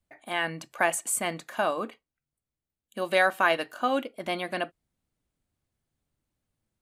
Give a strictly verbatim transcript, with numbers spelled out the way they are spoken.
and press Send Code. You'll verify the code, and then you're going to